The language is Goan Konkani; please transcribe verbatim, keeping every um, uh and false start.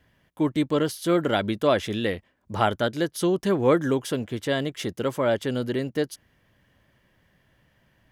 कोटी परस चड राबितो आशिल्ले, भारतांतले चवथे व्हड लोकसंख्येचे आनी क्षेत्रफळाचे नदरेन ते